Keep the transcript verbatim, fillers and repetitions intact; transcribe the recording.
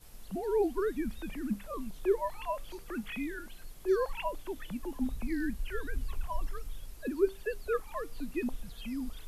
Moreover, against the German tongues, there are also frontiers. There are also people who feared Germans and Honduras, and who have set their hearts against its use.